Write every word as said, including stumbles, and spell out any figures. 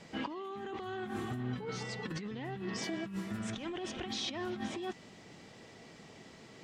Короба, пусть удивляются, с кем распрощалась я.